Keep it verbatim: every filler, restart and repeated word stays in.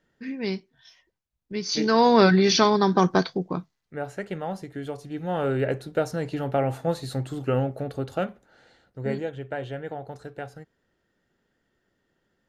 Oui, mais, mais Et, sinon, euh, les gens n'en parlent pas trop, quoi. mais alors ça qui est marrant, c'est que genre typiquement, euh, à toute personne à qui j'en parle en France, ils sont tous globalement contre Trump. Donc à Mm. dire que j'ai pas jamais rencontré de personne